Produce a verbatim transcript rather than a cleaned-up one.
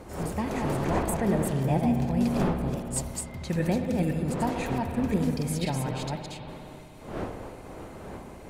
The battery drops below eleven point eight volts to prevent the vehicle's battery from being discharged.